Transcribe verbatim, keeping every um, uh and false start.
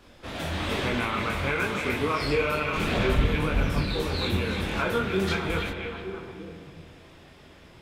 And uh, my parents, they grew up here, they, they were at Kampong over here. I don't live back here.